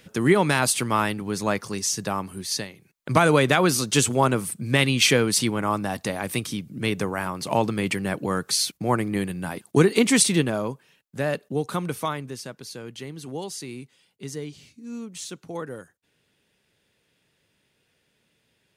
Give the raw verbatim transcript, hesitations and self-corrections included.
The real mastermind was likely Saddam Hussein. And by the way, that was just one of many shows he went on that day. I think he made the rounds, all the major networks, morning, noon, and night. Would it interest you to know that we'll come to find this episode, James Woolsey is a huge supporter